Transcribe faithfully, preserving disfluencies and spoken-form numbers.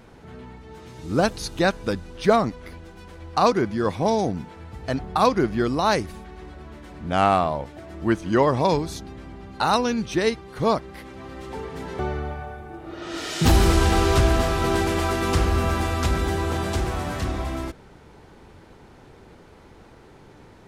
Let's get the junk out of your home and out of your life. Now, with your host, Alan J. Cook.